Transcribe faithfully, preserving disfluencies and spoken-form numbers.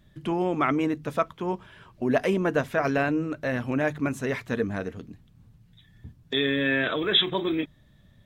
مع مين اتفقتوا ولأي مدى فعلا هناك من سيحترم هذه الهدنة؟ أولاش الفضل